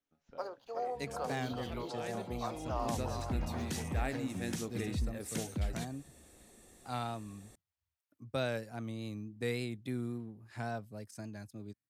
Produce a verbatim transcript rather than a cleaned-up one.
Expand your reaches and bring out some Und das ist natürlich deine Event-Location erfolgreich. Um, but I mean, they do have like Sundance movies.